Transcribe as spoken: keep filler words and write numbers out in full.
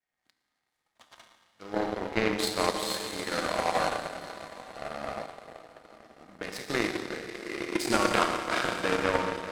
The local GameStops here are uh, basically, it's now done. They don't